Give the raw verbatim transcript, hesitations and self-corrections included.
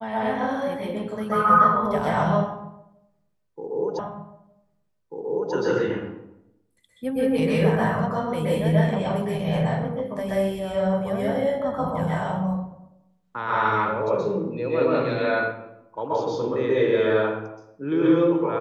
Khoa thì thì công ty người ta có hỗ trợ không? hỗ hỗ trợ gì nhỉ? Giống như kiểu như là có có vấn đề gì đó thì ông liên hệ lại với công ty môi giới có hỗ trợ ông không? À có chứ, nếu mà mình uh, có một số vấn đề về uh, lương hoặc